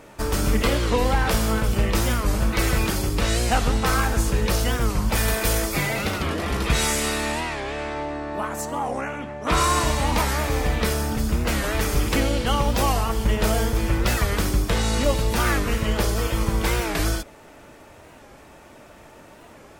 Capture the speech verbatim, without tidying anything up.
You didn't pour out my vision, helping my decision. What's going on? You know what I'm doing. You'll find me kneeling.